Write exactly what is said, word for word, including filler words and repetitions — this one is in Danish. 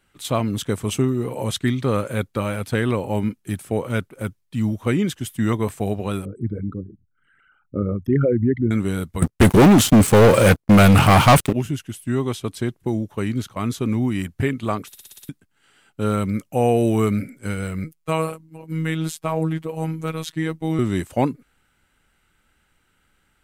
sammen skal forsøge at skildre, at der er tale om, et for, at, at de ukrainske styrker forbereder et angreb. Det har i virkeligheden været begrundelsen for, at man har haft russiske styrker så tæt på Ukraines grænser nu i et pænt langt tid. Øhm, og øhm, der meldes dagligt om, hvad der sker både ved front